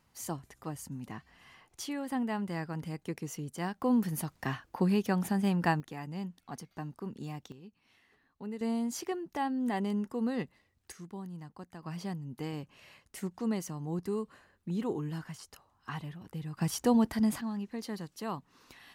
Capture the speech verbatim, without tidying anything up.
없어 듣고 왔습니다. 치유상담대학원 대학교 교수이자 꿈 분석가 고혜경 선생님과 함께하는 어젯밤 꿈 이야기. 오늘은 식은땀 나는 꿈을 두 번이나 꿨다고 하셨는데 두 꿈에서 모두 위로 올라가지도 아래로 내려가지도 못하는 상황이 펼쳐졌죠.